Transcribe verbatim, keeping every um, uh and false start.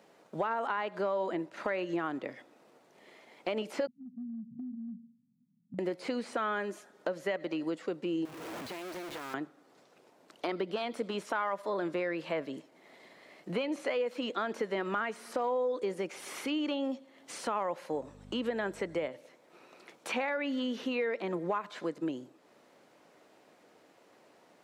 while I go and pray yonder. And he took the two sons of Zebedee, which would be James and John, and began to be sorrowful and very heavy. Then saith he unto them, my soul is exceeding sorrowful, even unto death. Tarry ye here and watch with me.